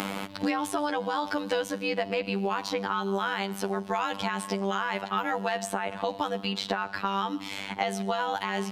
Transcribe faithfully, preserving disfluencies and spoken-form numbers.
We also want to welcome those of you that may be watching online. So we're broadcasting live on our website, hope on the beach dot com, as well as